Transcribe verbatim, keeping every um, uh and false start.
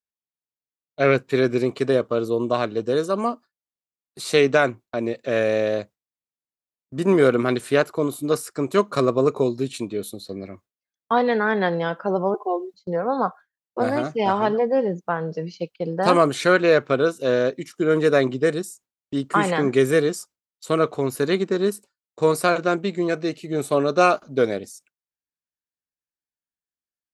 Evet, pre-drink'i de yaparız, onu da hallederiz ama şeyden hani eee, bilmiyorum, hani fiyat konusunda sıkıntı yok, kalabalık olduğu için diyorsun sanırım. Aynen, aynen ya, kalabalık olduğu için diyorum ama Hı o hı, neyse hı ya, hı. hallederiz bence bir şekilde. Tamam, şöyle yaparız, eee, üç gün önceden gideriz, bir iki üç gün Aynen. gezeriz, sonra konsere gideriz, konserden bir gün ya da iki gün sonra da döneriz.